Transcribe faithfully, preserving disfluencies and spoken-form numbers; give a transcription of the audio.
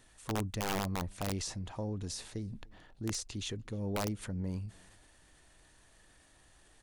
fall down on my face and hold his feet, lest he should go away from me.